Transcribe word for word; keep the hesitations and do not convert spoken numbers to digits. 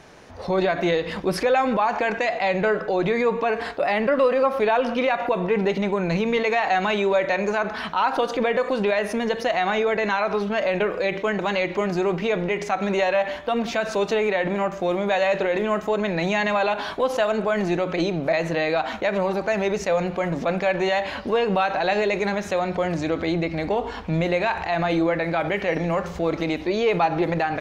हो जाती है। उसके अलावा हम बात करते हैं एंड्रॉइड ओरियो के ऊपर। तो एंड्रॉइड ओरियो का फिलहाल के लिए आपको अपडेट देखने को नहीं मिलेगा M I you I ten के साथ। आप सोच के बैठो कुछ डिवाइस में जब से M I you I ten आ रहा था तो उसमें Android eight point one, eight point zero भी अपडेट साथ में दिया जा रहा है, तो हम शायद सोच रहे हैं कि रेडमी नोट फोर में भी आ जाए। तो रेडमी नोट फोर में नहीं आने वाला, वो सेवन पॉइंट ज़ीरो पे ही बेस रहेगा, या फिर हो सकता है may be seven point one कर दिया जाए, वो एक बात अलग है, लेकिन हमें सेवन पॉइंट ज़ीरो पे ही देखने को मिलेगा M I you I ten का अपडेट रेडमी नोट फोर के लिए। तो ये बात भी हमें ध्यान